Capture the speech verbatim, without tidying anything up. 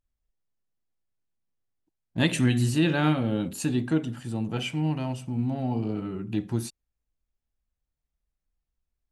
Mec, je me disais là, euh, tu sais, l'école, ils présentent vachement là en ce moment euh, des possibilités.